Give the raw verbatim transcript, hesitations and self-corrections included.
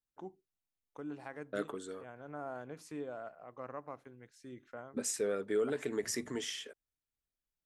كل الحاجات دي تاكوز اه. يعني انا نفسي اجربها في المكسيك، فاهم؟ بس بيقول لك بحس. المكسيك مش